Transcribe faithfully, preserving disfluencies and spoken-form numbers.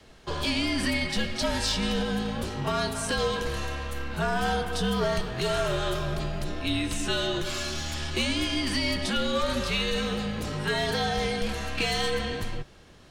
Easy to touch you, but so hard to let go. It's so easy to want you that I can